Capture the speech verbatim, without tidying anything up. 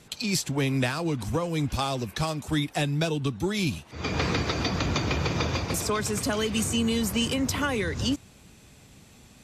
East Wing now a growing pile of concrete and metal debris. Sources tell A B C News the entire East